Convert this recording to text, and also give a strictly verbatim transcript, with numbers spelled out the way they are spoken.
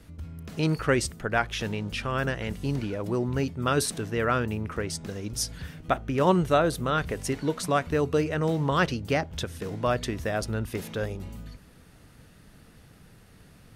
Increased production in China and India will meet most of their own increased needs, but beyond those markets it looks like there'll be an almighty gap to fill by two thousand fifteen.